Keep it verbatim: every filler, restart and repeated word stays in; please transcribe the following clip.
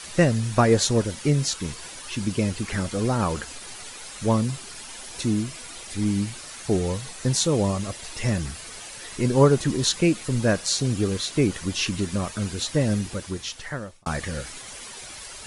Then, by a sort of instinct, she began to count aloud. One, two, three, four, and so on up to ten, in order to escape from that singular state which she did not understand, but which terrified her.